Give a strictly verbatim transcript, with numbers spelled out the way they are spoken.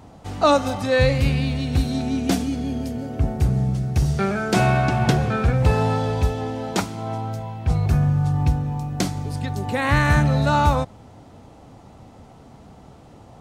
other day. It's getting kind of long.